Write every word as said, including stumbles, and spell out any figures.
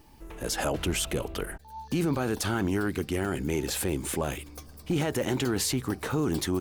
as Helter Skelter. Even by the time Yuri Gagarin made his famed flight, he had to enter a secret code into a